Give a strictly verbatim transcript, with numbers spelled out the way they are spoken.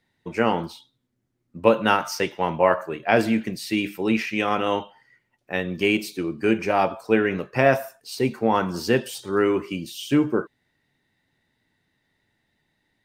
Jones, but not Saquon Barkley. As you can see, Feliciano and Gates do a good job clearing the path. Saquon zips through. He's super